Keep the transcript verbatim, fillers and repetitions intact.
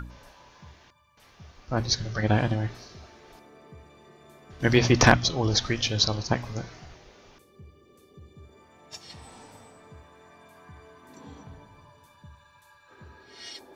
But I'm just going to bring it out anyway. Maybe if he taps all his creatures, I'll attack with it.